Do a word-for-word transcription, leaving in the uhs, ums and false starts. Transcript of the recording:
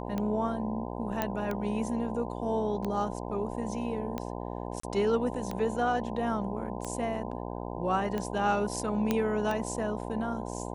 and one who had by reason of the cold lost both his ears, still with his visage downward, said, Why dost thou so mirror thyself in us?